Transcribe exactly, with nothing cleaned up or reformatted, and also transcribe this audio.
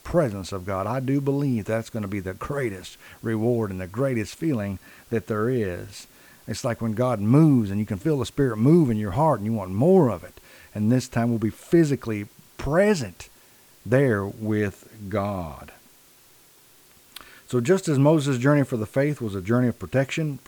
presence of God. I do believe that's going to be the greatest reward and the greatest feeling that there is. It's like when God moves and you can feel the Spirit move in your heart and you want more of it. And this time we'll be physically present there with God. So just as Moses' journey for the faith was a journey of protection,